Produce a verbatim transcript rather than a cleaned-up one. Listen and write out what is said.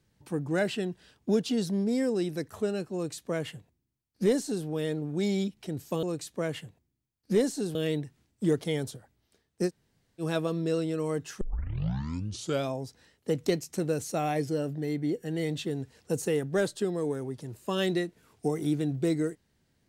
progression, which is merely the clinical expression. This is when we can find expression. This is find your cancer. This, you have a million or a trillion cells that gets to the size of maybe an inch in, let's say, a breast tumor where we can find it, or even bigger.